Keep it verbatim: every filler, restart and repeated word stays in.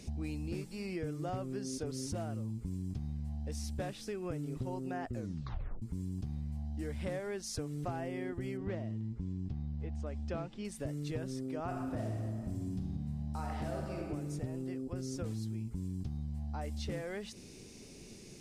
We need you, your love is so subtle, especially when you hold my own. Your hair is so fiery red, it's like donkeys that just got fed. I held you once and it was so sweet, I cherished